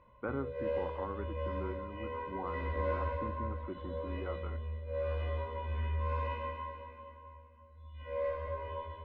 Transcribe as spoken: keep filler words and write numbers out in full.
Better if people are already familiar with one and you're not thinking of switching to the other.